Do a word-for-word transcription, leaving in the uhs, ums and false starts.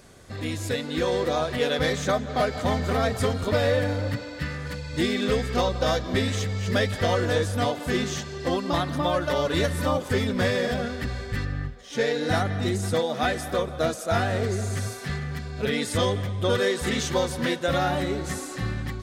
Die Senora, ihre Wäsche am Balkon kreuz und quer. Die Luft hat ein Gemisch, schmeckt alles nach Fisch und manchmal da riecht's noch viel mehr. Gelati, so heißt dort das Eis. Risotto, das ist was mit Reis.